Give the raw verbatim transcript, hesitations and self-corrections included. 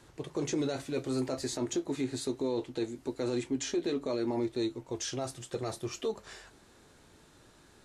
Bo to kończymy na chwilę prezentację samczyków. Ich jest około, tutaj pokazaliśmy trzy tylko, ale mamy tutaj około trzynaście czternaście sztuk.